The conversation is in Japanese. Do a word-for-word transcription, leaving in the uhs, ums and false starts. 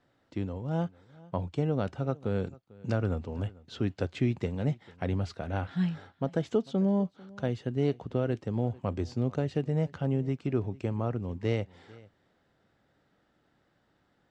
っていうのは、まあ、保険料が高くなるなどね、そういった注意点がねありますから、はい、また一つの会社で断れても、まあ、別の会社でね加入できる保険もあるので、